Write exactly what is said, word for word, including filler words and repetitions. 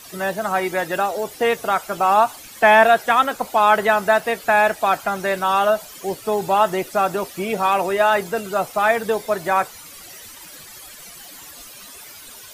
National highway ਜਿਹੜਾ ਉੱਥੇ truck ਦਾ tyre अचानक पाड़ जाता है, टायर पाटन के नाल उस तो बाद देख सकते हो की हाल होया। इधर साइड के उपर जा